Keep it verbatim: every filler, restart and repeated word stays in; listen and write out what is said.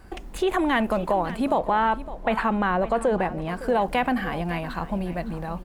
ที่ทำงานก่อนๆที่บอกว่าไปทำมาแล้วก็เจอแบบนี้คือเราแก้ปัญหายังไงอะคะพอมีแบบนี้แล้ว